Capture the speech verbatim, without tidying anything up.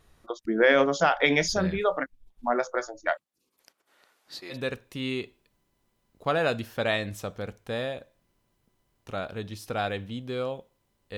los videos, o sea, en ese sì. sentito preferisco más las presenziali. Sì. Chiederti qual è la differenza per te tra registrare video